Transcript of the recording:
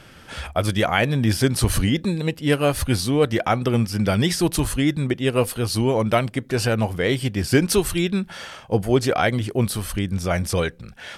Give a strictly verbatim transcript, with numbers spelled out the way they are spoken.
Also die einen, die sind zufrieden mit ihrer Frisur, die anderen sind da nicht so zufrieden mit ihrer Frisur und dann gibt es ja noch welche, die sind zufrieden, obwohl sie eigentlich unzufrieden sein sollten.